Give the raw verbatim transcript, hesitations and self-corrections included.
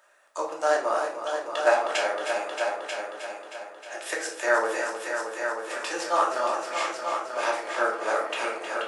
Open thy mind to that which I reveal, and fix it there within, for 'tis not known, but having heard without retaining,